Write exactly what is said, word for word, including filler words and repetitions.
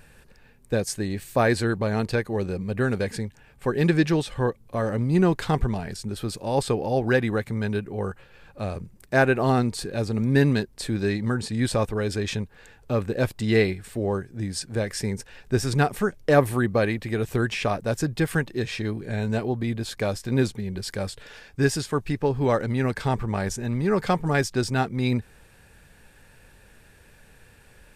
That's the Pfizer-BioNTech or the Moderna vaccine, for individuals who are immunocompromised. And this was also already recommended or uh, added on to, as an amendment to the emergency use authorization of the F D A for these vaccines. This is not for everybody to get a third shot. That's a different issue, and that will be discussed and is being discussed. This is for people who are immunocompromised, and immunocompromised does not mean